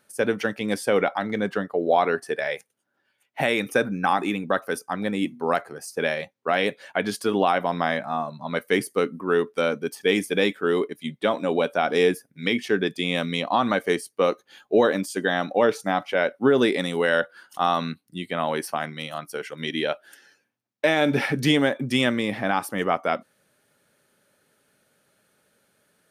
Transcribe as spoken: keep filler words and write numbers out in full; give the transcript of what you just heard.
instead of drinking a soda, I'm going to drink a water today. Hey, instead of not eating breakfast, I'm going to eat breakfast today, right? I just did a live on my um, on my Facebook group, the, the Today's the Day crew. If you don't know what that is, make sure to D M me on my Facebook or Instagram or Snapchat, really anywhere. Um, you can always find me on social media. And D M, D M me and ask me about that.